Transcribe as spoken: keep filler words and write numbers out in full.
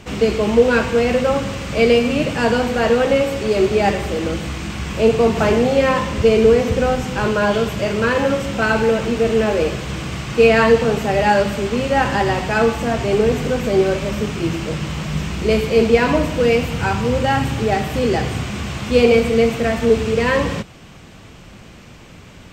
de común acuerdo, elegir a dos varones y enviárselos, en compañía de nuestros amados hermanos Pablo y Bernabé, que han consagrado su vida a la causa de nuestro Señor Jesucristo. Les enviamos pues a Judas y a Silas, quienes les transmitirán